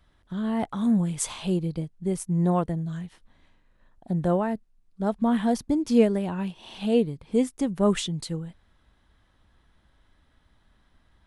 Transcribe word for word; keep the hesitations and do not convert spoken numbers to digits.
I always hated it, this northern life. And though I loved my husband dearly, I hated his devotion to it.